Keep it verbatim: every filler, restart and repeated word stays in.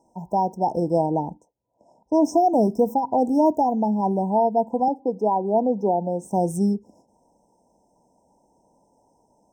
وحدت و عدالت. روشنه که فعالیت در محله‌ها و کمک به جریان جامعه سازی